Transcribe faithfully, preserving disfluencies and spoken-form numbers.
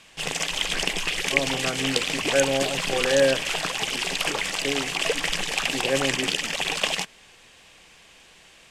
Oh mon ami, je suis vraiment en colère. Je suis vraiment déçu.